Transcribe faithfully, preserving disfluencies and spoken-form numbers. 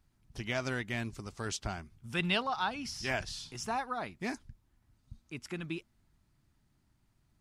together again for the first time. Vanilla Ice? Yes. Is that right? Yeah. It's going to be